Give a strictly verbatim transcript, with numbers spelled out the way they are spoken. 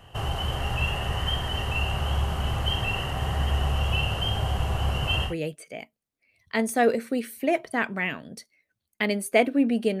Created it. And so if we flip that round and instead we begin